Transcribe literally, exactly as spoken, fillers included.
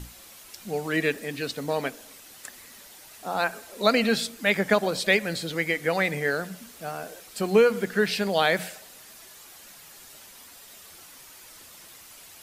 We'll read it in just a moment. Uh, let me just make a couple of statements as we get going here. Uh, to live the Christian life